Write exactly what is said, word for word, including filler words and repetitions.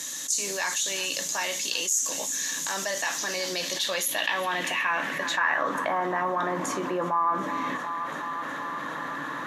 to actually apply to P A school. Um, but at that point, I did make the choice that I wanted to have a child and I wanted to be a mom.